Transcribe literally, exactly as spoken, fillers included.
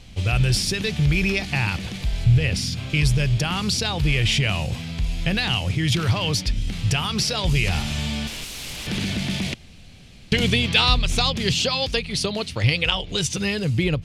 On the Civic Media app. This is the Dom Salvia Show. And now, here's your host, Dom Salvia. To the Dom Salvia Show. Thank you so much for hanging out, listening, and being a